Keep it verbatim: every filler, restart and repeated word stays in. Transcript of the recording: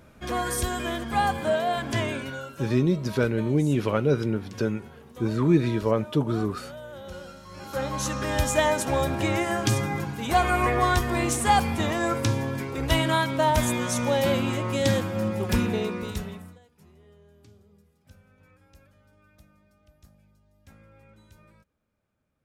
Din i d-banen win yebɣan ad nebden d wid yebɣan tugdut.